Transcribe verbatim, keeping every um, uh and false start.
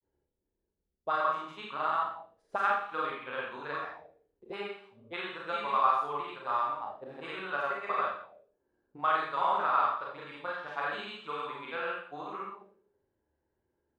पंछी का सात किलोमीटर दूर है। दिल बवासोड़ी गांव रेल रास्ते पर मडगांव तकरीबन चालीस किलोमीटर पूर्व